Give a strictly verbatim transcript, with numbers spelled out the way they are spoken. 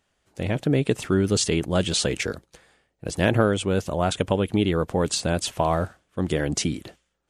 They have to make it through the state legislature. And as Nat Herz with Alaska Public Media reports, that's far from guaranteed.